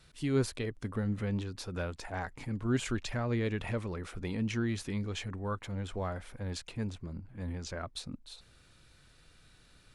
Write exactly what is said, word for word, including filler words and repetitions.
Hugh escaped the grim vengeance of that attack, and Bruce retaliated heavily for the injuries the English had worked on his wife and his kinsmen in his absence.